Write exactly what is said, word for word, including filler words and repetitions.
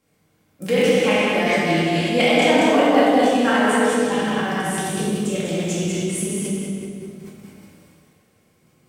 Wirklichkeit widerspiegelt. Wir Eltern wollen natürlich immer alles richtig machen, aber das ist nicht die Realität. Das ist